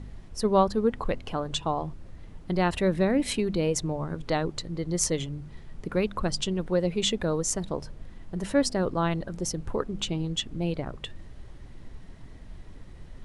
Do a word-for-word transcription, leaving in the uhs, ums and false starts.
Sir Walter would quit Kellynch Hall, and after a very few days more of doubt and indecision, the great question of whither he should go was settled, and the first outline of this important change made out.